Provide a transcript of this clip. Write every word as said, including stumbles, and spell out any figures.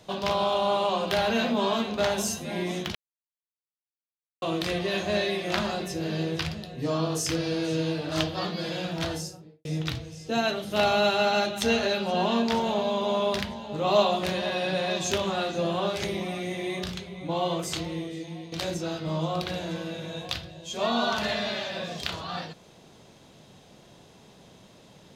مادرمان بستیم آگه حیات یاسر غم هستیم در خط امام و راه شهداییم ما سینه زنان شاه